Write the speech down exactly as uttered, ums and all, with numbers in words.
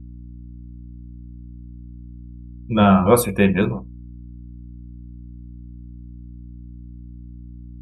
Não, eu acertei mesmo.